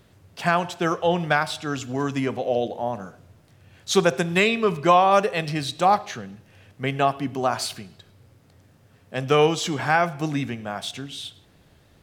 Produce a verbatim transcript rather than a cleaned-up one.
count their own masters worthy of all honor, so that the name of God and his doctrine may not be blasphemed. And those who have believing masters